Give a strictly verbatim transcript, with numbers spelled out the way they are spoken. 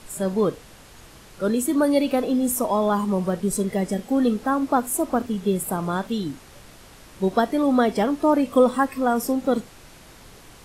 tersebut. Kondisi mengerikan ini seolah membuat Dusun Kajar Kuning tampak seperti desa mati. Bupati Lumajang Thoriqul Haq langsung ter